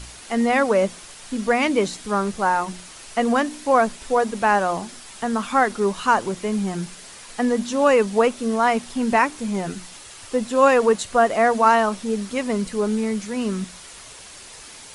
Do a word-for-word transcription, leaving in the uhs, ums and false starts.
And therewith he brandished Thrungplow, and went forth toward the battle, and the heart grew hot within him, and the joy of waking life came back to him, the joy which but erewhile he had given to a mere dream.